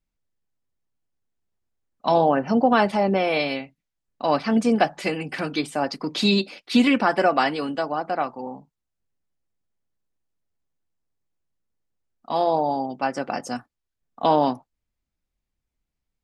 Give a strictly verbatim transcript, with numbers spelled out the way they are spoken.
어, 성공한 삶의, 어, 상징 같은 그런 게 있어가지고, 기, 기를 받으러 많이 온다고 하더라고. 어, 맞아, 맞아. 어,